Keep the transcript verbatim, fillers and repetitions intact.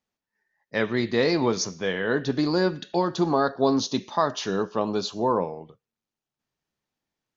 Every day was there to be lived or to mark one's departure from this world.